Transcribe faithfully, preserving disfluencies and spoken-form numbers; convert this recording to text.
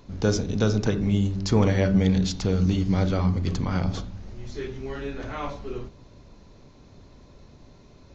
It doesn't, it doesn't take me two and a half minutes to leave my job and get to my house. You said you weren't in the house, but a